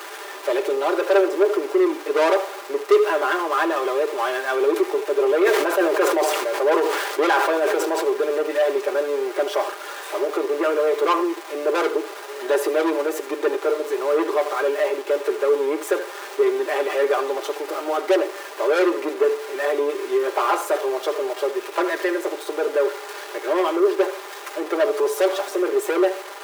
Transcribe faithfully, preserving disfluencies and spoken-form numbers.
فلكن النهارده بيراميدز ممكن يكون الاداره متفقه معاهم على اولويات معينه، اولويه الكونفدراليه مثلا كاس مصر باعتباره بيلعب فاينل كاس مصر قدام النادي الاهلي كمان كام شهر، فممكن يكون دي اولوياته، رغم ان برضه ده سيناريو مناسب جدا لبيراميدز ان هو يضغط على الاهلي كان في الدوري ويكسب، لان الاهلي هيرجع عنده ماتشات مؤجله، فوارد جدا الاهلي يتعثر في ماتشات الماتشات دي، ففجاه تلاقي نفسك بتصدر الدوري، لكن هم ما عملوش ده. انت ما بتوصلش حسام الرساله